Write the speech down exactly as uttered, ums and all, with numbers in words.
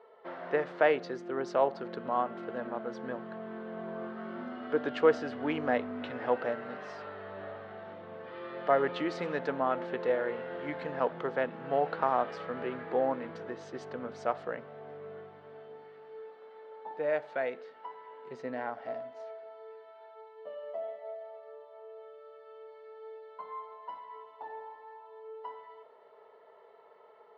Their fate is the result of demand for their mother's milk. But the choices we make can help end this. By reducing the demand for dairy, you can help prevent more calves from being born into this system of suffering. Their fate is in our hands.